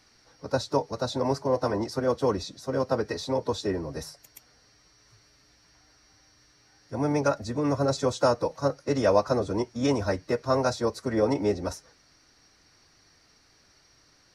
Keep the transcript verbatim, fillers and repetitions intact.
私と私の息子のためにそれを調理し、それを食べて死のうとしているのです。嫁が自分の話をした後、エリアは彼女に家に入ってパン菓子を作るように命じます。